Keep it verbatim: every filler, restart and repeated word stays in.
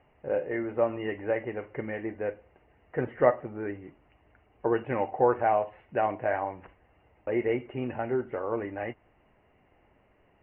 Uh, he was on the executive committee that constructed the original courthouse downtown, late eighteen hundreds or early nineteen hundreds.